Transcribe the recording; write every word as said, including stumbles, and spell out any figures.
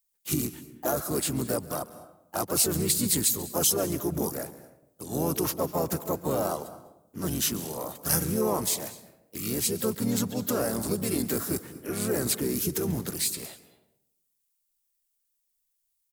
Хи, охоч ему до баб, а по совместительству посланнику Бога. Вот уж попал так попал. Но ничего, прорвемся, если только не заплутаем в лабиринтах женской хитромудрости.